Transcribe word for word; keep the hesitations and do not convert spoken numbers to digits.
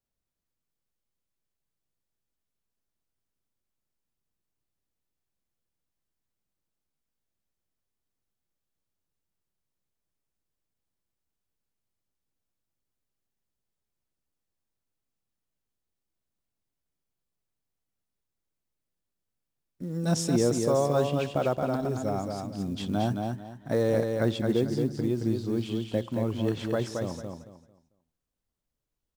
Assim, é só a gente parar para analisar o seguinte, né? É, as grandes empresas hoje de tecnologias quais são?